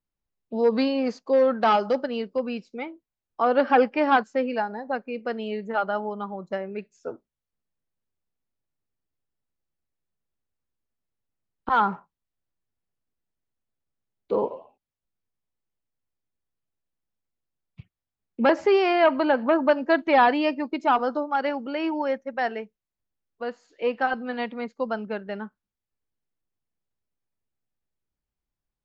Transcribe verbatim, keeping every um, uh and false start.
वो भी इसको डाल दो पनीर को बीच में, और हल्के हाथ से हिलाना है ताकि पनीर ज्यादा वो ना हो जाए मिक्स। हाँ। तो बस ये अब लगभग बनकर तैयारी है, क्योंकि चावल तो हमारे उबले ही हुए थे पहले। बस एक आध मिनट में इसको बंद कर देना।